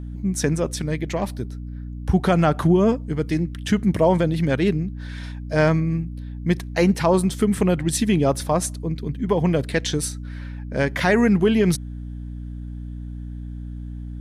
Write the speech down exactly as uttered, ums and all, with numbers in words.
sensationell gedraftet. Puka Nacua, über den Typen brauchen wir nicht mehr reden, ähm, mit eintausendfünfhundert Receiving Yards fast und, und über hundert Catches. Äh, Kyren Williams